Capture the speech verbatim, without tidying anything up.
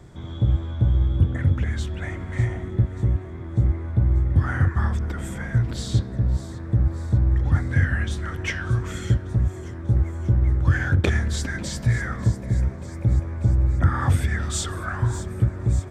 And please blame me. I am off the fence when there is no truth, where I can't stand still. I feel so wrong.